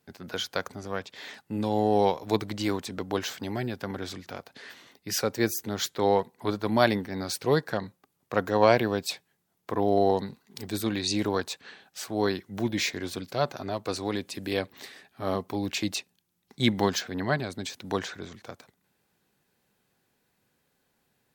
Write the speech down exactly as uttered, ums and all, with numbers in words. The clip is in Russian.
это даже так назвать, но вот где у тебя больше внимания, там результат. И, соответственно, что вот эта маленькая настройка, проговаривать, про визуализировать свой будущий результат, она позволит тебе э, получить и больше внимания, а значит, и больше результата.